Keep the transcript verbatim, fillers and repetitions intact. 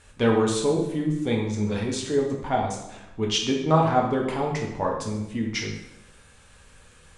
There were so few things in the history of the past which did not have their counterparts in the future.